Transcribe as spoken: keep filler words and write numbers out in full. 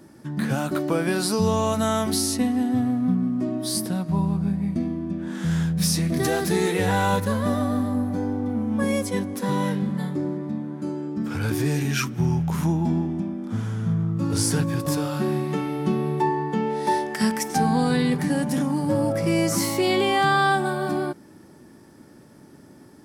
Как повезло нам всем с тобой, всегда ты рядом и детально проверишь букву, запятай. Как только друг из филиала